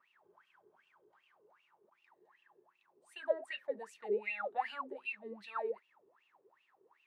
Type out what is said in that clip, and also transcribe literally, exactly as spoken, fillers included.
So that's it for this video. I hope that you've enjoyed